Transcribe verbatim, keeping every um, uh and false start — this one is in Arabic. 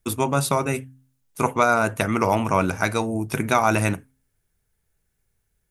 اسبوع بقى السعوديه، تروح بقى تعملوا عمره ولا حاجه وترجعوا على هنا.